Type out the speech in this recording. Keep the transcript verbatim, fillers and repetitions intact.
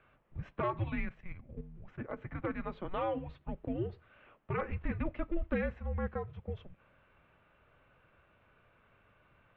o Estado lê-se a Secretaria Nacional, os PROCONs, para entender o que acontece no mercado de consumo.